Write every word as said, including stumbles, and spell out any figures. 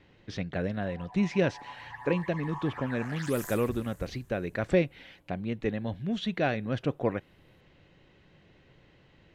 En cadena de noticias, treinta minutos con el mundo al calor de una tacita de café. También tenemos música en nuestros correspondientes.